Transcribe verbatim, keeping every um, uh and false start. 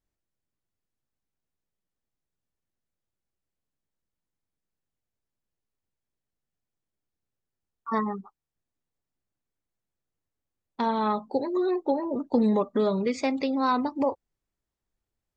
À, à, cũng cũng cùng một đường đi xem tinh hoa Bắc Bộ.